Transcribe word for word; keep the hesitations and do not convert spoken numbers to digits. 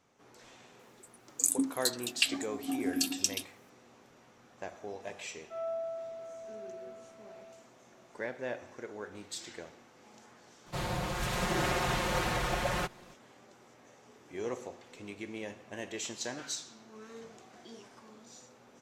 What card needs to go here to make that whole X shape? Grab that and put it where it needs to go. Beautiful. Can you give me a, an addition sentence?